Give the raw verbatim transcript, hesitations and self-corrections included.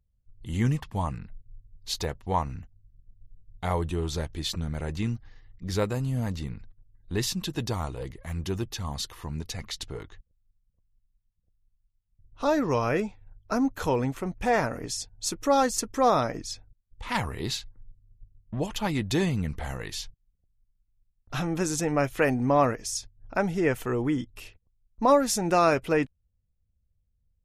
Unit один. Step один. Аудиозапись номер один к заданию один. Listen to the dialogue and do the task from the textbook. Hi, Roy. I'm calling from Paris. Surprise, surprise. Paris? What are you doing in Paris? I'm visiting my friend Morris. I'm here for a week. Morris and I played